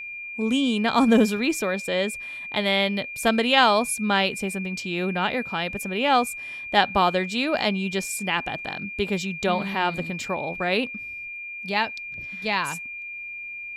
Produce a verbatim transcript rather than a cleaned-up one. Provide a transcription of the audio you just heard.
lean on those resources, and then somebody else might say something to you, not your client, but somebody else that bothered you, and you just snap at them because you don't mm. have the control, right? Yep. Yeah.